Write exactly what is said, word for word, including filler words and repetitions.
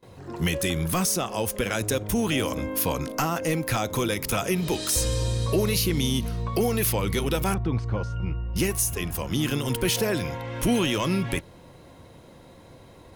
Mit dem Wasseraufbereiter Purion von A M K Collectra in Buchs. Ohne Chemie, ohne Folge- oder Wartungskosten. Jetzt informieren und bestellen. Purion bitte.